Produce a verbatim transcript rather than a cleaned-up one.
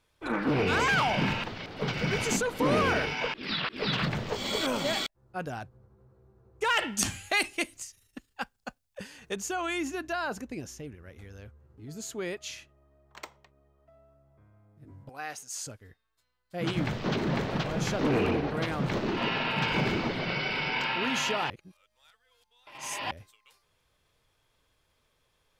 Ow! It's just so far! Yeah, I died. God dang it! It's so easy to die. It's a good thing I saved it right here, though. Use the switch. And blast this sucker. Hey, you. Oh, shut the ground. Three shot. Stay.